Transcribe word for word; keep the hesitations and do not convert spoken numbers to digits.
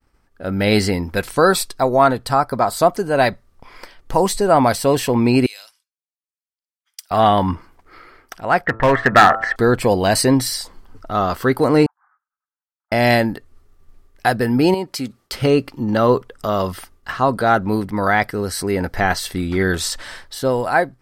Amazing. But first, I want to talk about something that I posted on my social media. Um, I like to post about spiritual lessons uh, frequently, and I've been meaning to take note of how God moved miraculously in the past few years. So I